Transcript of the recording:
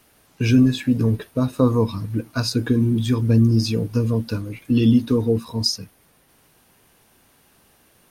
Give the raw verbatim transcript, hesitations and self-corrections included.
Je ne suis donc pas favorable à ce que nous urbanisions davantage les littoraux français.